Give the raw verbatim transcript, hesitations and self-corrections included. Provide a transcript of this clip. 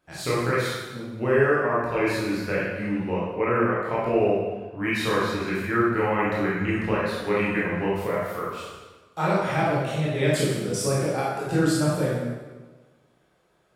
So, Chris, where are places that you look? What are a couple resources if you're going to a new place? What are you going to look for at first? I don't have a canned answer for this. Like, I, there's nothing.